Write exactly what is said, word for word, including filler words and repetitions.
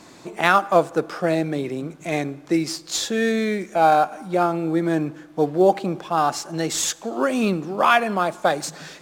Out of the prayer meeting, and these two uh, young women were walking past, and they screamed right in my face,